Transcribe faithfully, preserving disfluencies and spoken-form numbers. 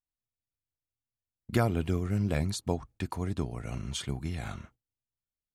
Gallerdörren längst bort i korridoren slog igen.